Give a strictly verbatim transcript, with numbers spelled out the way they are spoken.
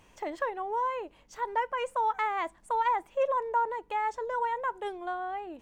เฉยๆนะเว้ยฉันได้ไปโซแอสโซแอสที่ลอนดอนน่ะแกฉันเลือกไว้อันดับหนึ่งเลย